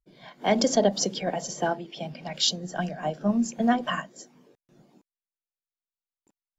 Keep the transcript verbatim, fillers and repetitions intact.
and to set up secure S S L V P N connections on your iPhones and iPads.